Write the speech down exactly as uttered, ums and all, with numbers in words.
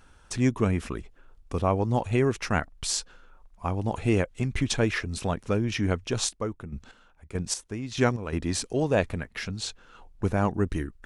to you gravely, that I will not hear of traps, I will not hear imputations like those you have just spoken against these young ladies or their connections without rebuke.